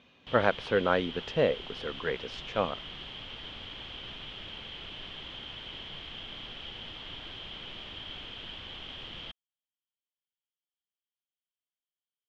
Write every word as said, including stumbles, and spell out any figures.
Perhaps her naivete was her greatest charm.